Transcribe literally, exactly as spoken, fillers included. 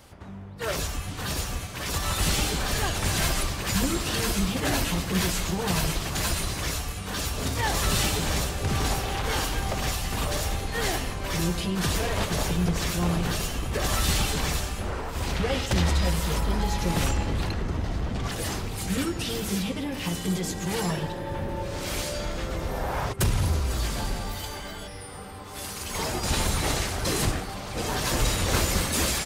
Blue team's inhibitor has been destroyed. Blue team's turret has been destroyed. Red team's turret has been destroyed. Blue team's inhibitor has been destroyed.